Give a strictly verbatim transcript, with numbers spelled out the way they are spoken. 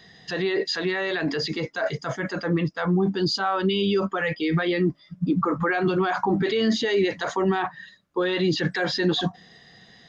salir, salir adelante. Así que esta, esta oferta también está muy pensada en ellos para que vayan incorporando nuevas competencias y de esta forma poder insertarse, no sé,